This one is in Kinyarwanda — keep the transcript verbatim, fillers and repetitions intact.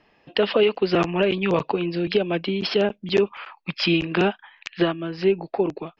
amatafari yo kuzamura inyubako inzugi n'amadirishya byo gukinga zamaze gukorwa